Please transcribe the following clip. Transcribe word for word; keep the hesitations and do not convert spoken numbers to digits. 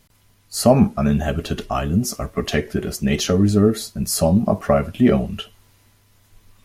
Some uninhabited islands are protected as nature reserves and some are privately owned.